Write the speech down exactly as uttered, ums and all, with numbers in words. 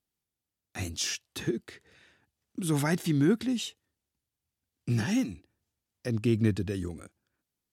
Ein Stück? So weit wie möglich? Nein, entgegnete der Junge.